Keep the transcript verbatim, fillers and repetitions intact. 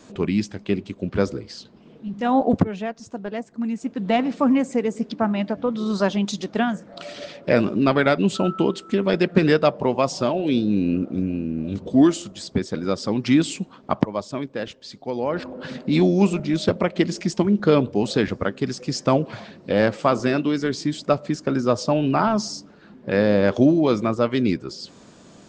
motorista, aquele que cumpre as leis. Então, o projeto estabelece que o município deve fornecer esse equipamento a todos os agentes de trânsito? É, na verdade, não são todos, porque vai depender da aprovação em, em um curso de especialização disso, aprovação em teste psicológico, e o uso disso é para aqueles que estão em campo, ou seja, para aqueles que estão é, fazendo o exercício da fiscalização nas é, ruas, nas avenidas.